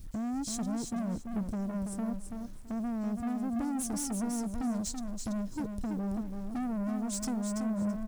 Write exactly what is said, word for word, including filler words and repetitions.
I should have not prepared for, although I've never been so severely punished, but I hope, however, you will never still stand.